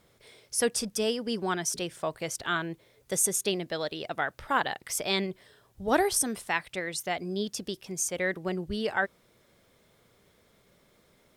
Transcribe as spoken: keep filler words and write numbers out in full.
So today we want to stay focused on the sustainability of our products. And what are some factors that need to be considered when we are